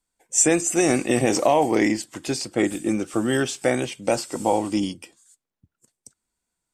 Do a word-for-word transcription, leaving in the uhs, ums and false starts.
Since then it has always participated in the Premier Spanish Basketball League.